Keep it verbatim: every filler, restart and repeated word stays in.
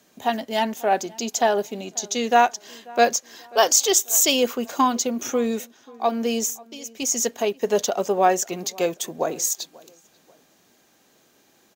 pen at the end for added detail if you need to do that. But let's just see if we can't improve on these, these pieces of paper that are otherwise going to go to waste.